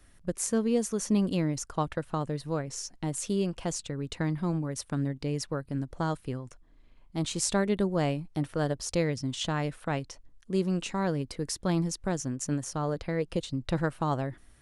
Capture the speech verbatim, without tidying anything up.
But Sylvia's listening ears caught her father's voice as he and Kester returned homewards from their day's work in the plough field, and she started away and fled upstairs in shy affright, leaving Charlie to explain his presence in the solitary kitchen to her father.